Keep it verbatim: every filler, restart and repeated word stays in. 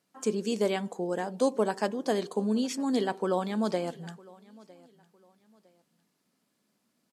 fatti rivivere ancora dopo la caduta del comunismo nella Polonia moderna.